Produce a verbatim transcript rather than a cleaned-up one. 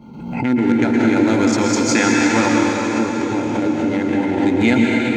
Handle the gut, your lower source of sound as well.